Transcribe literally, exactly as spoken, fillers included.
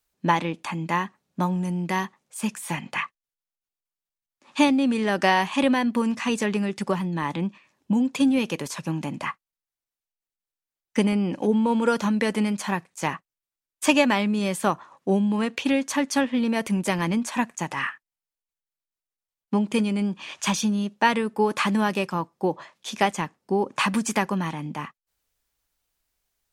말을 탄다, 먹는다, 섹스한다. 헨리 밀러가 헤르만 본 카이절링을 두고 한 말은 몽테뉴에게도 적용된다. 그는 온몸으로 덤벼드는 철학자, 책의 말미에서 온몸의 피를 철철 흘리며 등장하는 철학자다. 몽테뉴는 자신이 빠르고 단호하게 걷고 키가 작고 다부지다고 말한다.